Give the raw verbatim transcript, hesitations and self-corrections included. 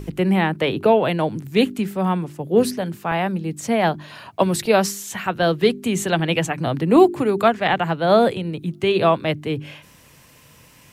at den her dag i går er enormt vigtig for ham, og for Rusland fejrer militæret, og måske også har været vigtig, selvom han ikke har sagt noget om det nu, kunne det jo godt være, at der har været en idé om, at det